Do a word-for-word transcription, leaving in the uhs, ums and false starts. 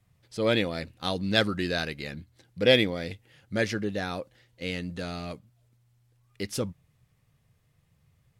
So anyway, I'll never do that again. But anyway, measured it out, and uh, it's a